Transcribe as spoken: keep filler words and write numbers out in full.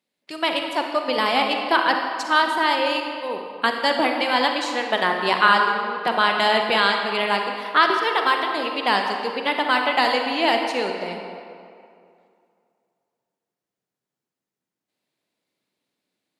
क्यों मैं इन सबको मिलाया, इनका अच्छा सा एक वो अंदर भरने वाला मिश्रण बना दिया, आलू टमाटर प्याज वगैरह डाल के। आप इसमें टमाटर नहीं भी डाल सकते हो, बिना टमाटर डाले भी ये अच्छे होते हैं।